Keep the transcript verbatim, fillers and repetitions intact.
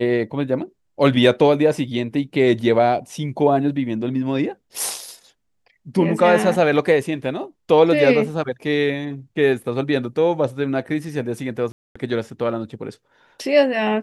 eh, ¿cómo se llama? Olvida todo al día siguiente y que lleva cinco años viviendo el mismo día. Tú Sí, o nunca vas a sea, saber lo que se siente, ¿no? Todos los días vas a sí, saber que, que estás olvidando todo, vas a tener una crisis y al día siguiente vas a saber que lloraste toda la noche por eso. sí, o sea.